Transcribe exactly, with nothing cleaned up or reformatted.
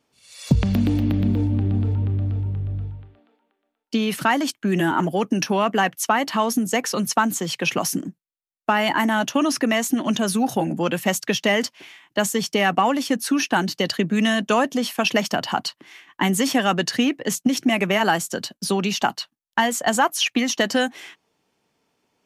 Die Freilichtbühne am Roten Tor bleibt zweitausendsechsundzwanzig geschlossen. Bei einer turnusgemäßen Untersuchung wurde festgestellt, dass sich der bauliche Zustand der Tribüne deutlich verschlechtert hat. Ein sicherer Betrieb ist nicht mehr gewährleistet, so die Stadt. Als Ersatzspielstätte